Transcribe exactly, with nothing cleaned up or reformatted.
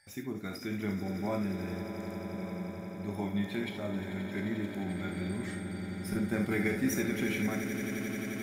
Sigur că strângem bomboanele duhovnicești ale întâlnirii cu Bebeluș. Suntem pregătiți să ducem și mai